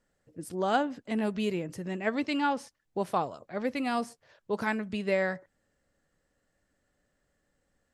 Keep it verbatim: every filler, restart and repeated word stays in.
It's love and obedience. And then everything else will follow. Everything else will kind of be there